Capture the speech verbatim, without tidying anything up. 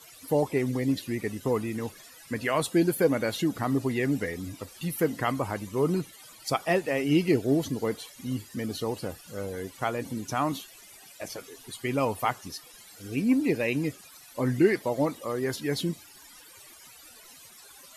four-game winning streak er de på lige nu. Men de har også spillet fem af deres syv kampe på hjemmebanen, og de fem kampe har de vundet, så alt er ikke rosenrødt i Minnesota. Uh, Karl Anthony Towns altså, det spiller jo faktisk rimelig ringe og løber rundt, og jeg, jeg synes,